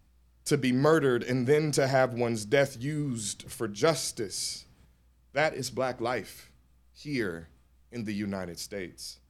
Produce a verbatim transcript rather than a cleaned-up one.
to be murdered and then to have one's death used for justice. That is Black life here in the United States.